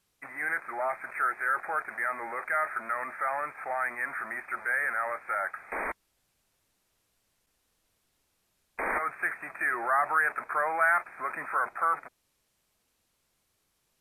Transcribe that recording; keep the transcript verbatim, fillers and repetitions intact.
Units at Los Venturas Airport to be on the lookout for known felons flying in from Easter Bay and L S X. Code sixty-two, robbery at the Prolapse, looking for a perp.